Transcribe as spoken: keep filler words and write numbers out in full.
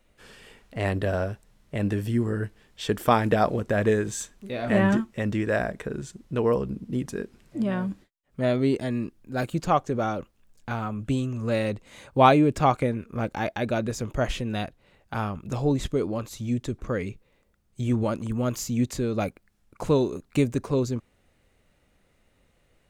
and uh, and the viewer should find out what that is. Yeah, and yeah. and do that because the world needs it. Yeah, man. We and like you talked about um, being led while you were talking. Like I, I got this impression that um, the Holy Spirit wants you to pray. You want, you wants you to like close, give the closing.